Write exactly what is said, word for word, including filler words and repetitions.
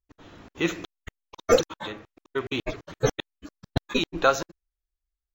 If there be, he doesn't